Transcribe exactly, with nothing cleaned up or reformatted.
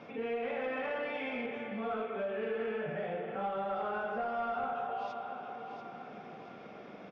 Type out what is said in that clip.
मगर है ताजा